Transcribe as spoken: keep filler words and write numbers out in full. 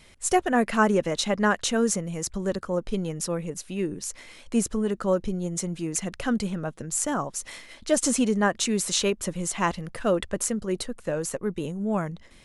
Stepan Arkadyevitch had not chosen his political opinions or his views. These political opinions and views had come to him of themselves, just as he did not choose the shapes of his hat and coat, but simply took those that were being worn.